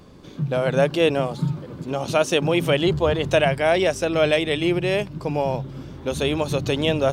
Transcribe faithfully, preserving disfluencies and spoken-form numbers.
La verdad que nos, nos hace muy feliz poder estar acá y hacerlo al aire libre como lo seguimos sosteniendo